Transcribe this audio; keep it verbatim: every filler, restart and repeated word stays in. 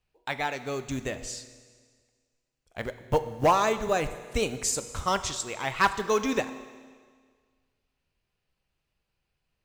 I gotta go do this. I, but why do I think subconsciously I have to go do that?